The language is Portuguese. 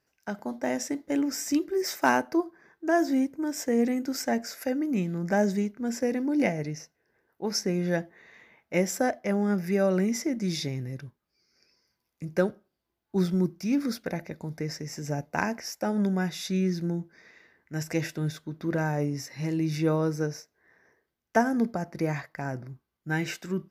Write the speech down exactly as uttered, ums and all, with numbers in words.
acontecem pelo simples fato das vítimas serem do sexo feminino, das vítimas serem mulheres. Ou seja, essa é uma violência de gênero. Então, os motivos para que aconteçam esses ataques estão no machismo, nas questões culturais, religiosas, está no patriarcado, na estrutura